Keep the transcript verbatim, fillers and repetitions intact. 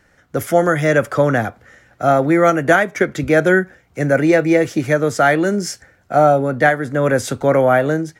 the former head of CONAP. Uh, we were on a dive trip together in the Ria Vieja Gijedos Islands. Uh, well, divers know it as Socorro Islands.